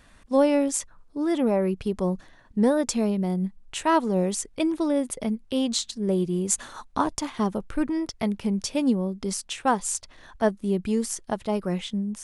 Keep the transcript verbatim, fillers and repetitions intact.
Lawyers, literary people, military men, travelers, invalids, and aged ladies ought to have a prudent and continual distrust of the abuse of digressions.